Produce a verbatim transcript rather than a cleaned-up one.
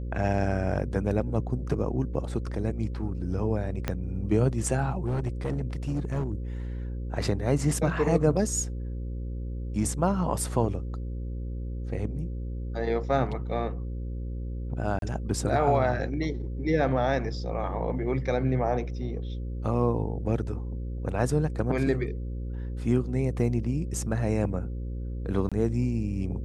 آآ ده أنا لمّا كنت باقول باقصد كلامي طول، اللي هو يعني كان بيقعد يزعّق ويقعد يتكلّم كتير أوي، عشان عايز يا يسمع ساتر يا حاجة رب! بس يسمعها أصفالك، فاهمني؟ أيوه فاهمك آه. فلأ لأ بصراحة هو ليه ليها معاني الصراحة، هو بيقول كلام ليه معاني كتير. آه برضه، وأنا عايز أقول لك كمان واللي في بي في أغنية تاني ليه اسمها ياما، الأغنية دي